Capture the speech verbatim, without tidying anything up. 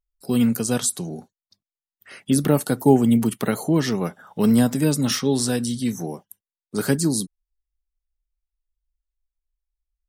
склонен к озорству. Избрав какого-нибудь прохожего, он неотвязно шел сзади его, заходил с